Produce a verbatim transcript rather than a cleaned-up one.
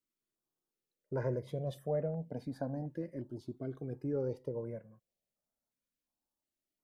Las elecciones fueron, precisamente, el principal cometido de este gobierno.